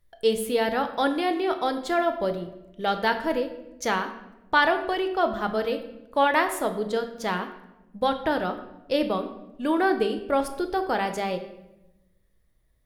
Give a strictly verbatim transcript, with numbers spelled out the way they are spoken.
ଏସିଆର ଅନ୍ୟାନ୍ୟ ଅଞ୍ଚଳ ପରି ଲଦାଖରେ ଚା' ପାରମ୍ପରିକ ଭାବରେ କଡ଼ା ସବୁଜ ଚା', ବଟର ଏବଂ ଲୁଣ ଦେଇ ପ୍ରସ୍ତୁତ କରାଯାଏ ।